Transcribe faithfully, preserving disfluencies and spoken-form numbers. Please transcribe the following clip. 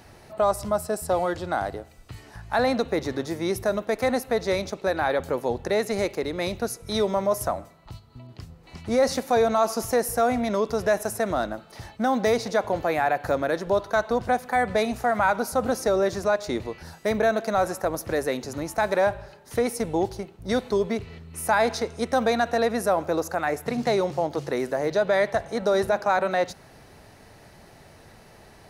Próxima sessão ordinária. Além do pedido de vista, no pequeno expediente o plenário aprovou treze requerimentos e uma moção. E este foi o nosso Sessão em Minutos dessa semana. Não deixe de acompanhar a Câmara de Botucatu para ficar bem informado sobre o seu legislativo. Lembrando que nós estamos presentes no Instagram, Facebook, YouTube, site e também na televisão pelos canais trinta e um ponto três da Rede Aberta e dois da Claro Net.